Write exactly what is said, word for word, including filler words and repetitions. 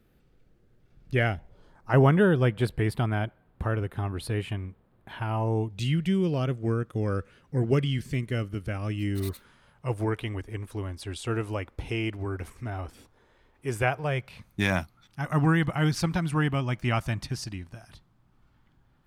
Yeah. I wonder, like, just based on that part of the conversation, how do you do a lot of work, or or what do you think of the value of working with influencers, sort of like paid word of mouth? Is that like, yeah, I, I worry about, I was sometimes worry about like the authenticity of that.